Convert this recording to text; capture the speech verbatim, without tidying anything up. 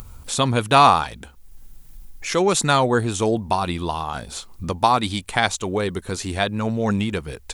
Some have died. Show us now where his old body lies, the body he cast away because he had no more need of it.